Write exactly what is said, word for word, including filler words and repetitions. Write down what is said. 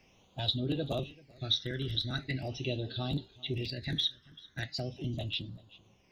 As noted above, posterity has not been altogether kind to his attempts at self-invention.